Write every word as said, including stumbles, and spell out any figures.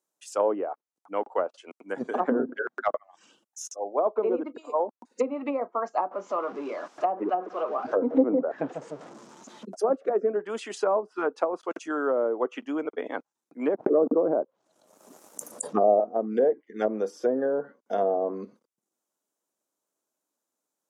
So yeah, no question. they're, they're so welcome to the be, show. They need to be our first episode of the year. That, that's what it was. Even better. So why don't you guys introduce yourselves? Uh, tell us what you're, uh, what you do in the band. Nick, go, go ahead. Uh, I'm Nick, and I'm the singer. Um,